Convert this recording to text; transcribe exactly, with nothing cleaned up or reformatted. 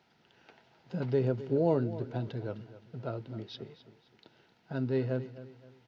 that they have warned the Pentagon about the missile, and they have